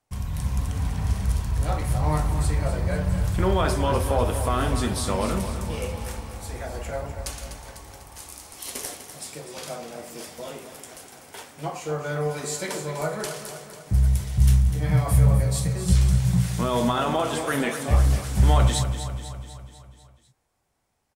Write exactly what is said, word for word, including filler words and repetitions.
That'll be fine. We'll see how they go. You can always modify the foams inside them. Yeah. See how they travel. Let's get a look underneath this body. I'm not sure about all these stickers all over it. You know how I feel about stickers? Well, man, I might just bring the... I might just...